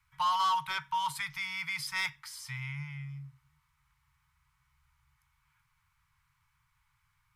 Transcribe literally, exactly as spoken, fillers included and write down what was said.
palaute positiiviseksi.